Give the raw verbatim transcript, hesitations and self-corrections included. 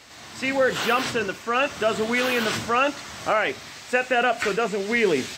See where it jumps in the front, does a wheelie in the front? All right, set that up so it doesn't wheelie.